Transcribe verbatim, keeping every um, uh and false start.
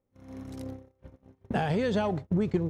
Now here's how we can